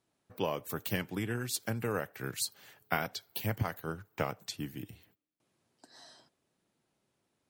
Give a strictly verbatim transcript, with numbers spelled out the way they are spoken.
blog for camp leaders and directors at camp hacker dot t v.